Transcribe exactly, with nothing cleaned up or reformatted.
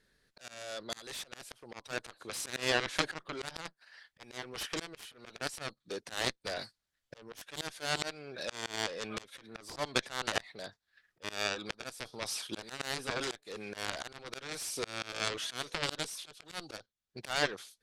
آه معلش انا اسف لمقاطعتك، بس هي الفكره كلها ان هي المشكله مش في المدرسه بتاعتنا. المشكله فعلا آه ان في النظام بتاعنا احنا، آه المدرسه في مصر. لان انا عايز اقول لك ان انا مدرس، آه واشتغلت مدرس في فنلندا، انت عارف.